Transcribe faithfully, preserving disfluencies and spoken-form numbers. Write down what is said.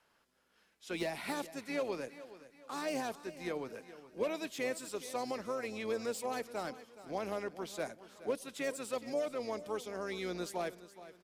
So you have to deal with it. I have to deal with it. What are the chances of someone hurting you in this lifetime? one hundred percent. What's the chances of more than one person hurting you in this lifetime?